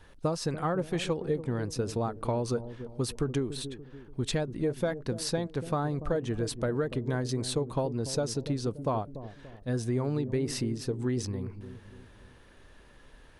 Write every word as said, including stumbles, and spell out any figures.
Thus an artificial ignorance, as Locke calls it, was produced, which had the effect of sanctifying prejudice by recognizing so-called necessities of thought as the only bases of reasoning.